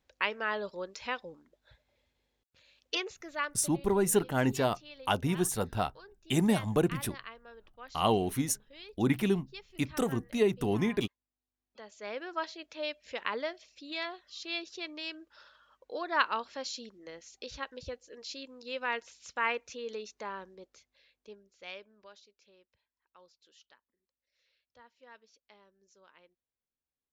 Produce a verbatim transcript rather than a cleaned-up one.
einmal rundherum. Insgesamt supervisor കാണിച്ച അതീവ ശ്രദ്ധ എന്നെ അമ്പരപ്പിച്ചു. ആ ഓഫീസ് ഒരിക്കലും ഇത്ര വൃത്തിയായി തോന്നിയിട്ടില്ല. Dasselbe Washi-Tape für alle vier Schälchen nehmen oder auch verschiedenes. Ich habe mich jetzt entschieden, jeweils zwei Teelichter mit demselben Washi-Tape auszustatten. Dafür habe ich ähm, so ein